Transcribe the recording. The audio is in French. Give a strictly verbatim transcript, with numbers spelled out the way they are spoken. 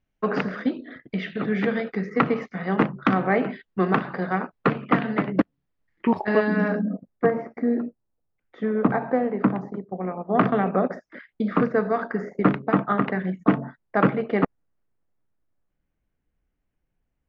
box free et je peux te jurer que cette expérience de travail me marquera éternellement. Pourquoi? Euh, parce que tu appelles les Français pour leur vendre la box. Il faut savoir que c'est pas intéressant d'appeler quelqu'un